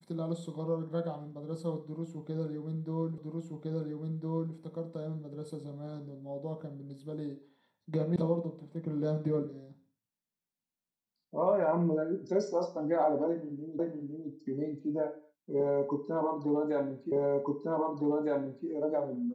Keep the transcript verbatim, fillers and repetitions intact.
شفت العيال الصغيرة راجعة من المدرسة والدروس وكده اليومين دول دروس وكده اليومين دول افتكرت أيام المدرسة زمان، والموضوع كان بالنسبة لي جميل. برضه بتفتكر الأيام دي ولا إيه؟ اه يا عم، أنا كنت لسه اصلا جاي على بالي من يومين من يومين يومين كده. آه، كنت انا برضه راجع من في آه، كنت انا برضه راجع من في راجع من